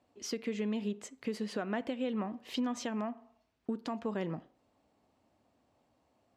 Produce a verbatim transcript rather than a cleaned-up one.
ce que je mérite, que ce soit matériellement, financièrement ou temporellement.